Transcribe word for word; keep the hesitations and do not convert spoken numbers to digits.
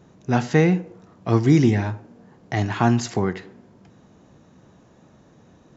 Lafe, Aurelia, and Hansford.